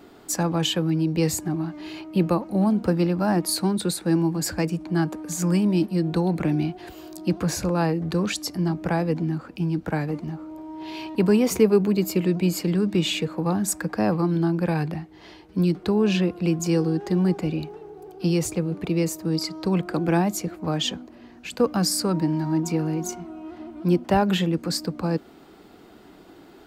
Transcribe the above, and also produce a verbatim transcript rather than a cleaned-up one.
Отца вашего Небесного, ибо Он повелевает солнцу своему восходить над злыми и добрыми и посылает дождь на праведных и неправедных. Ибо если вы будете любить любящих вас, какая вам награда? Не то же ли делают и мытари? И если вы приветствуете только братьев ваших, что особенного делаете? Не так же ли поступают